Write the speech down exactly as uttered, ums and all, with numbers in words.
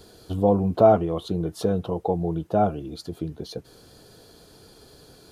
Volontarios in le centro communitari iste fin de semana.